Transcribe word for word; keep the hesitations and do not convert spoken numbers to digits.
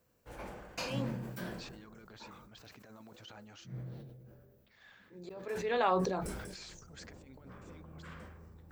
Sí. Sí, yo creo que sí. Me estás quitando muchos años. Yo prefiero la otra. Es, es que cincuenta y cinco...